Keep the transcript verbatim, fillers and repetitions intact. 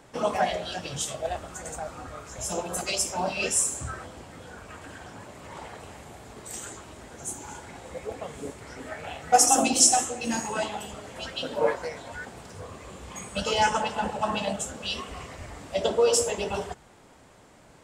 Providing attention. Wala pang sinasabi ko. So, in sa case po is mas mabilis lang po ginagawa yung meeting ko. May kaya kapit lang po kami ng tubig. Ito po is pwede mag